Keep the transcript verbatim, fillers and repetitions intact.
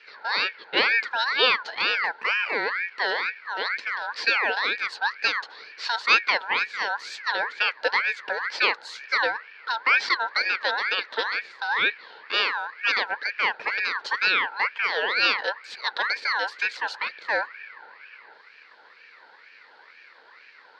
disrespectful.